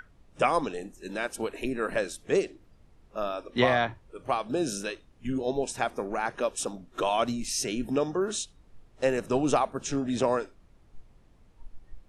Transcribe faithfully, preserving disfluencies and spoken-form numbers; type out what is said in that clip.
dominant, and that's what Hader has been. Uh, the problem, yeah. The problem is, is that you almost have to rack up some gaudy save numbers, and if those opportunities aren't